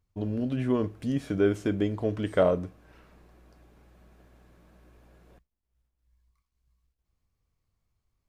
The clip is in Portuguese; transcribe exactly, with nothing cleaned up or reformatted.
No mundo de One Piece deve ser bem complicado.